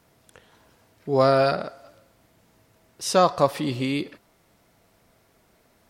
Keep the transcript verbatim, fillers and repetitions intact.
وساق فيه